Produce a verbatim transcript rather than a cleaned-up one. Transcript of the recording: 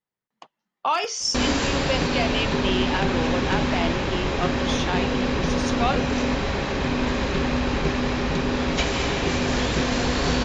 Oes unrhyw beth gennym ni ar ôl ar ben un o'r grisiau yn y bws ysgol?